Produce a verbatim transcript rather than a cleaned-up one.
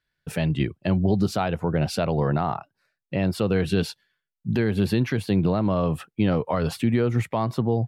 defend you, and we'll decide if we're going to settle or not. And so there's this there's this interesting dilemma of, you know, are the studios responsible?